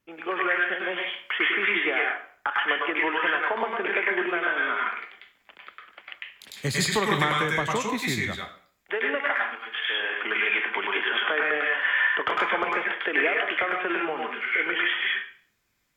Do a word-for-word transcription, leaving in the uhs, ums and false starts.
Indigo's είναι ψηφίσει για αξιωματικές βολές ένα κόμμα, τελικά την βολή ένα ένα. Εσείς προτιμάτε Πασόκ ή ΣΥΡΙΖΑ? Δεν είναι κάποιες επιλογές για την πολιτική. Αυτά είναι το κάθε κόμμα έχει στη τελειά του και κάνουν θέλει μόνο τους. Εμείς